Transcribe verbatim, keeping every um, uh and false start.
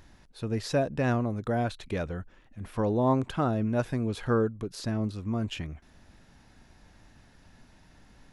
So they sat down on the grass together, and for a long time nothing was heard but sounds of munching.